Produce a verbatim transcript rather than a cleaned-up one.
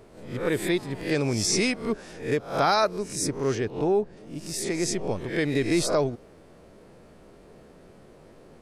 de prefeito de pequeno município, deputado que se projetou e que chega a esse ponto. O P M D B está orgulhoso.